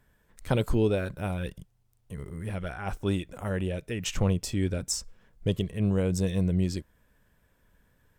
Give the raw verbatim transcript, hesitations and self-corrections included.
kind of cool that uh, you know, we have an athlete already at age twenty-two that's making inroads in the music.